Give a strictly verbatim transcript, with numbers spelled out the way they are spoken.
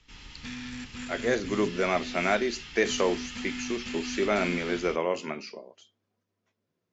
Aquest grup de mercenaris té sous fixos que oscil·len en milers de dòlars mensuals.